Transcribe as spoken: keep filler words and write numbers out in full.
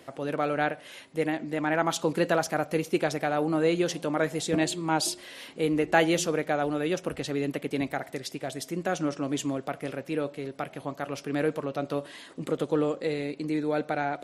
para poder valorar de, de manera más concreta las características de cada uno de ellos y tomar decisiones más en detalle sobre cada uno de ellos, porque es evidente que tienen características distintas. No es lo mismo el Parque del Retiro que el Parque Juan Carlos primero y, por lo tanto, un protocolo eh, individual para